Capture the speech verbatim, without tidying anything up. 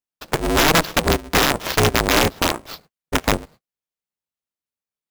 notice that we don't see the waveforms because